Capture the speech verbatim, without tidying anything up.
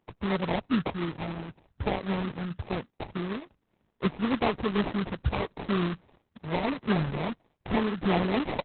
split it up into uh, part one and part two. If you would like to listen to part two right now, can you join us